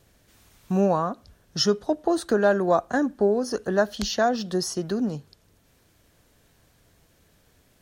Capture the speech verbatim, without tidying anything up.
Moi, je propose que la loi impose l'affichage de ces données.